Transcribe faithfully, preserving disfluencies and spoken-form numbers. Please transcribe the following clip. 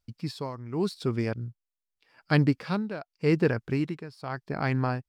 die Sorgen loszuwerden. Ein bekannter älterer Prediger sagte einmal: